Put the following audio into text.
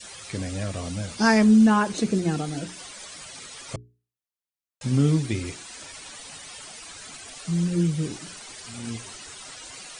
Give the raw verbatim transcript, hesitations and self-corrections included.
chickening out on this. I am not chickening out on this. Movie. Movie. Movie.